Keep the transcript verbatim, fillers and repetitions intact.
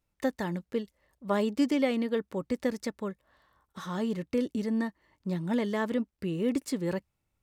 കടുത്ത തണുപ്പിൽ വൈദ്യുതി ലൈനുകൾ പൊട്ടിത്തെറിച്ചപ്പോൾ ആ ഇരുട്ടിൽ ഇരുന്ന് ഞങ്ങളെല്ലാവരും പേടിച്ചു വിറ